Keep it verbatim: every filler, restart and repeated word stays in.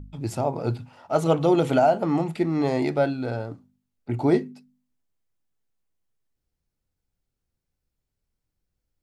صعب. أصغر دولة في العالم ممكن يبقى ال- الكويت.